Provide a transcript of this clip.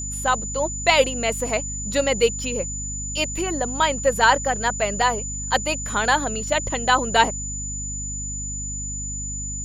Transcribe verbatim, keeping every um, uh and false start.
ਸਭ ਤੋਂ ਭੈੜੀ ਮੈੱਸ ਹੈ ਜੋ ਮੈਂ ਦੇਖੀ ਹੈ। ਇੱਥੇ ਲੰਮਾ ਇੰਤਜ਼ਾਰ ਕਰਨਾ ਪੈਂਦਾ ਹੈ ਅਤੇ ਖਾਣਾ ਹਮੇਸ਼ਾ ਠੰਡਾ ਹੁੰਦਾ ਹੈ।